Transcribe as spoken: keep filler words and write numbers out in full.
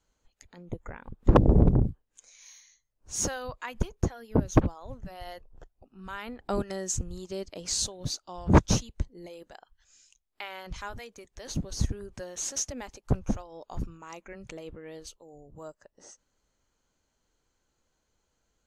like underground. So I did tell you as well that mine owners needed a source of cheap labor, and how they did this was through the systematic control of migrant laborers or workers.